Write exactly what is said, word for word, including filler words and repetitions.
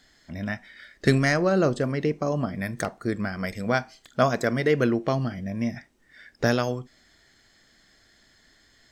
เนี่ยนะถึงแม้ว่าเราจะไม่ได้เป้าหมายนั้นกลับคืนมาหมายถึงว่าเราอาจจะไม่ได้บรรลุเป้าหมายนั้นเนี่ยแต่เรา